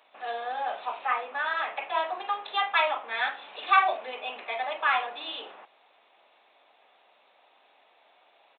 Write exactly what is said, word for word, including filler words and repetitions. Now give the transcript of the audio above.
เออขอบใจมากแต่แกก็ไม่ต้องเครียดไปหรอกนะอีกแค่หกเดือนเองเดี๋ยวแกก็ได้ไปแล้วดิ